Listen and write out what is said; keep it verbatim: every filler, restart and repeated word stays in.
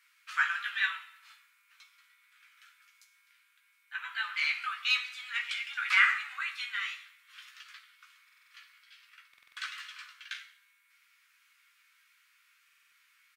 Phải rồi chuẩn bị không? Đã bắt đầu để cái nồi kem trên này, cái nồi đá với muối ở trên này.